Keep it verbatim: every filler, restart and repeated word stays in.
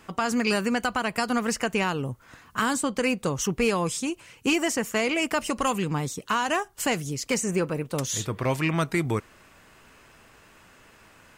Θα πας δηλαδή μετά παρακάτω να βρεις κάτι άλλο. Αν στο τρίτο σου πει όχι, ή δεν σε θέλει ή κάποιο πρόβλημα έχει. Άρα φεύγεις και στις δύο περιπτώσεις. Ε, το πρόβλημα τι μπορεί.